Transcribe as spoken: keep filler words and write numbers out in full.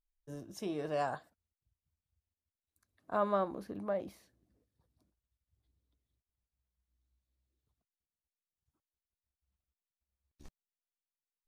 Sí, o sea, amamos el maíz.